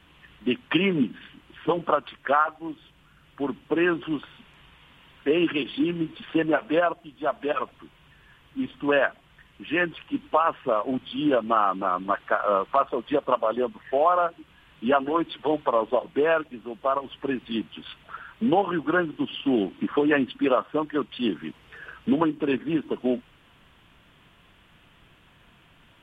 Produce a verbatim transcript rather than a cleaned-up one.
de crimes são praticados por presos em regime de semiaberto e de aberto. Isto é, gente que passa o dia, na, na, na, passa o dia trabalhando fora e à noite vão para os albergues ou para os presídios. No Rio Grande do Sul, que foi a inspiração que eu tive, numa entrevista com o